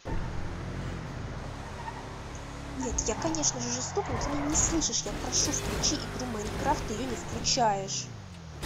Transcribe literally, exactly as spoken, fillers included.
Нет, я, конечно же, жестока, но ты меня не слышишь. Я прошу, включи игру Майнкрафт, ты ее не включаешь.